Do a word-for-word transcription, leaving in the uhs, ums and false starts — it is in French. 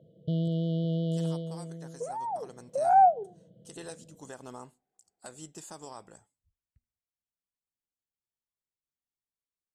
Quel rapport avec la réserve parlementaire? Quel est l'avis du Gouvernement? Avis défavorable.